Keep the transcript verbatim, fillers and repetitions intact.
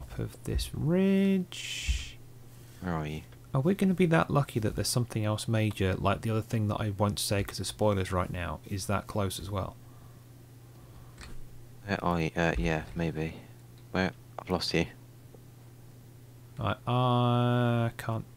top of this ridge. Where are you? Are we going to be that lucky that there's something else major, like the other thing that I won't say because of spoilers right now, is that close as well? Where are you? Uh, yeah, maybe. Where? I've lost you. I, I can't